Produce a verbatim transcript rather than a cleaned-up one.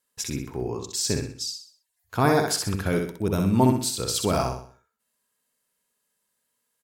paused since. Kayaks can cope with a monster swell.